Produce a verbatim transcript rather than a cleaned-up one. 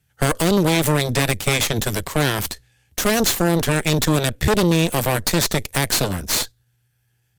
Her unwavering dedication to the craft transformed her into an epitome of artistic excellence.